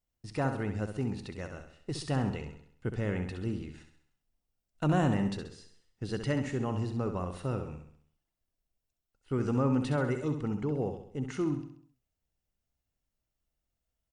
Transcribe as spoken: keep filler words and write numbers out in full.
is gathering her things together, is standing, preparing to leave. A man enters, his attention on his mobile phone. Through the momentarily open door intrude